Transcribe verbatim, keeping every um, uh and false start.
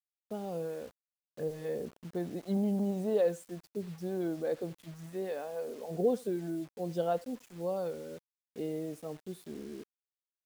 pas euh, euh, immunisé à ce truc de, bah, comme tu disais, euh, en gros, ce, le on dira tout, tu vois, euh, et c'est un peu ce,